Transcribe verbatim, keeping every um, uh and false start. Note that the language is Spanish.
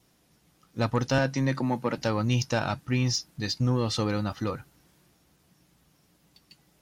La portada tiene como protagonista a Prince desnudo sobre una flor.